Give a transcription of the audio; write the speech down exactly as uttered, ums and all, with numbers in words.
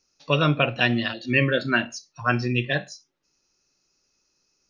Poden pertànyer als membres nats abans indicats.